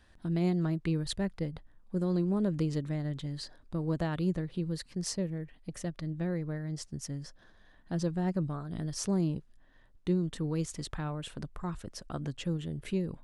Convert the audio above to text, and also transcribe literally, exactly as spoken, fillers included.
A man might be respected with only one of these advantages, but without either he was considered, except in very rare instances, as a vagabond and a slave, doomed to waste his powers for the profits of the chosen few.